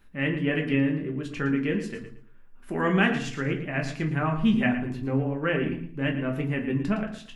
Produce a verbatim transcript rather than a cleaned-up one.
and yet again it was turned against him. For a magistrate asked him how he happened to know already that nothing had been touched.